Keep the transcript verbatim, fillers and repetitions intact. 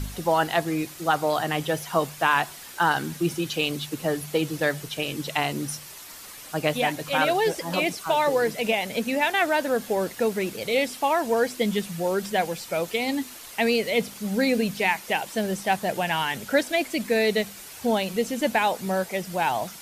people on every level. And I just hope that um, we see change because they deserve the change. And like I said, yeah, the crowd, and it was it's far worse. Again, if you have not read the report, go read it. It is far worse than just words that were spoken. I mean, it's really jacked up, some of the stuff that went on. Chris makes a good point. This is about Merck as well.